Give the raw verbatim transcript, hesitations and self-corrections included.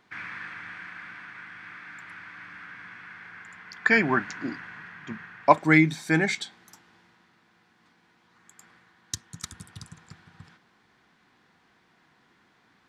Okay, we're the upgrade finished.